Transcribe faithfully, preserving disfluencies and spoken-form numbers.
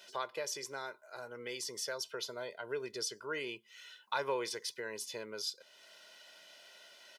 podcast. He's not an amazing salesperson. I, I really disagree. I've always experienced him as